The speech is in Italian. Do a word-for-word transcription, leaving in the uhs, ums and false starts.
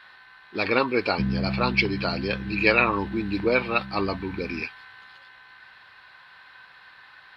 La Gran Bretagna, la Francia e l'Italia dichiararono quindi guerra alla Bulgaria.